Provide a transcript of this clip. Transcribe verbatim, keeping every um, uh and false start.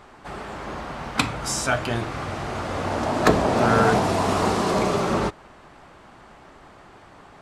second, third,